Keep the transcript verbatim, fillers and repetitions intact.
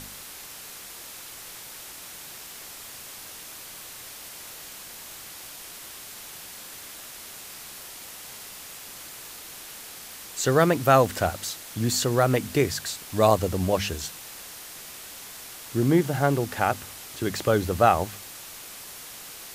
Ceramic valve taps use ceramic discs rather than washers. Remove the handle cap to expose the valve.